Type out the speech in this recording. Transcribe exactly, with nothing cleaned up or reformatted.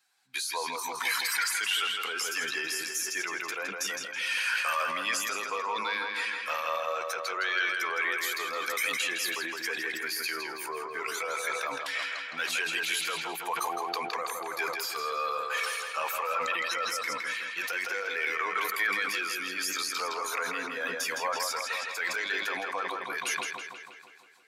Бесславно совершенно простите, если цитировать Тарантино. А, министр обороны, а, который говорит, что надо кончать с политкорректностью в верхах, и там начальники штабов по квотам проходят а, афроамериканским и так далее. Роберт Кеннеди, министр здравоохранения, антиваксер и так далее и тому подобное.